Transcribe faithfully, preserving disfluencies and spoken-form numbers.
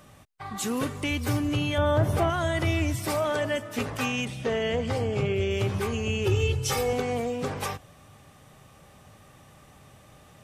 झूठी दुनिया सारी स्वार्थ की सहेली छे।